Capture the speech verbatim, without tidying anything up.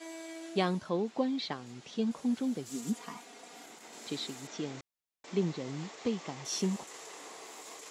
仰头观赏天空中的云彩，这是一件令人倍感辛苦